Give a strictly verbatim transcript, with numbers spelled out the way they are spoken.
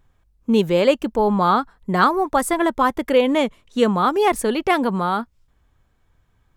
நீ வேலைக்கு போம்மா, நான் உன் பசங்கள பாத்துக்கறேன்னு என் மாமியார் சொல்லிட்டாங்கம்மா.